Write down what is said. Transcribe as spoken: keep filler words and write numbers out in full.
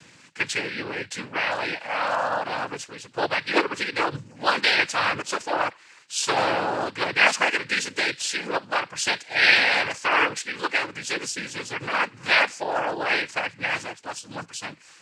continuing to rally out of its recent pullback. You know, you know, one day at a time and so forth. So good. That's making a decent day. Silver up about a percent. And Ethereum, if you look at what these indices are not that far away. In fact, Nasdaq's plus one percent.